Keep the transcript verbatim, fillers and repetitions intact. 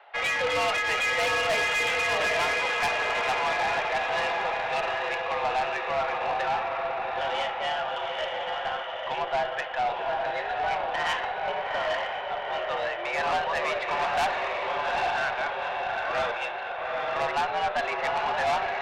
¿Cómo está el pescado? ¿Qué está saliendo? A punto de Miguel Balcevich, ¿cómo estás? Rolando Natalicia, ¿cómo te va?